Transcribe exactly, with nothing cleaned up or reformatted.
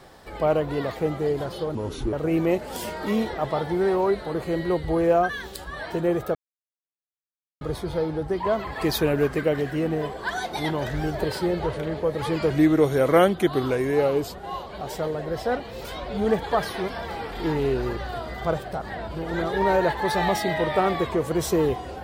para que la gente de la zona se arrime y a partir de hoy, por ejemplo, pueda tener esta preciosa biblioteca, que es una biblioteca que tiene unos mil trescientos a mil cuatrocientos libros de arranque, pero la idea es hacerla crecer, y un espacio eh, para estar. Una, una de las cosas más importantes que ofrece